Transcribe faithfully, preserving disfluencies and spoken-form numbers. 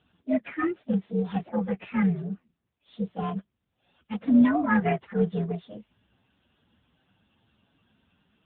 Your constancy has overcome me, she said. I can no longer oppose your wishes.